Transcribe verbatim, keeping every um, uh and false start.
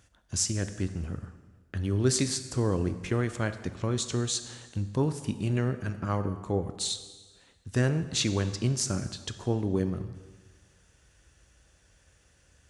as he had bidden her. And Ulysses thoroughly purified the cloisters and both the inner and outer courts. Then she went inside to call the women.